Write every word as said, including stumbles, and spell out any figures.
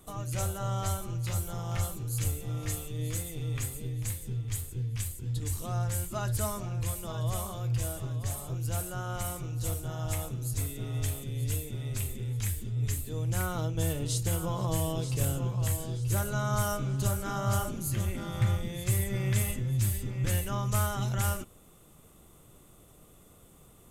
غزلم تنم زی تو خلوتم گناه کردم زلم تنم زی میدونم اشتباه کردم زلم تنم زی به نامحرم